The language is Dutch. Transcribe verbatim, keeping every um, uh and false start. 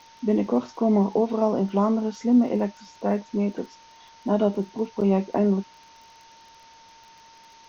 Binnenkort komen er overal in Vlaanderen slimme elektriciteitsmeters nadat het proefproject eindelijk